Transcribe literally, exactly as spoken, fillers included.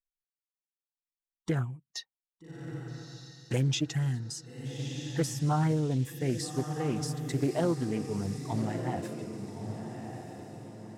Don't. Then she turns, her smile and face replaced to the elderly woman on my left.